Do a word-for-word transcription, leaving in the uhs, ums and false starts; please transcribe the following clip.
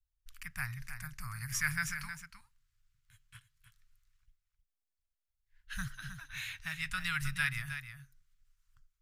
¿Qué tal? ¿Qué tal todo? ¿Ya que se hace tú? ¿Hace tú? La dieta universitaria.